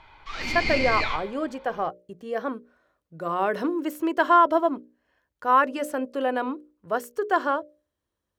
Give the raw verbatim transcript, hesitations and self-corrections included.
कुशलतया आयोजितः इति अहं गाढं विस्मितः अभवम्। कार्यसन्तुलनं वस्तुतः